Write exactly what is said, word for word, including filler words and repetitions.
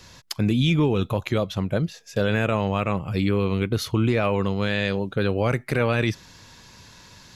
அந்த ego will cock you up sometimes. சில நேரம் வரும், ஐயோ இவங்ககிட்ட சொல்லி ஆகணுமே, கொஞ்சம் உரைக்கிற மாதிரி